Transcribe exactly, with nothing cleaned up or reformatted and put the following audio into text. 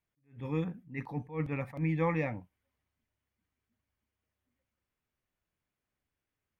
De Dreux, nécropole de la famille d'Orléans.